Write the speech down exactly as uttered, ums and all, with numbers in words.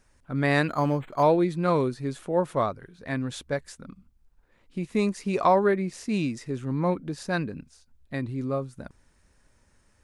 A man almost always knows his forefathers and respects them. He thinks he already sees his remote descendants, and he loves them.